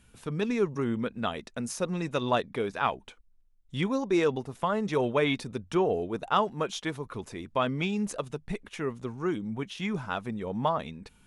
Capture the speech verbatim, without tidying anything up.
familiar room at night and suddenly the light goes out. You will be able to find your way to the door without much difficulty by means of the picture of the room which you have in your mind.